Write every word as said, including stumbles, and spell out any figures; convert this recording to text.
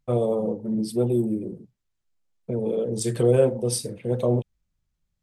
آه بالنسبة لي، آه ذكريات بس، يعني حاجات عمري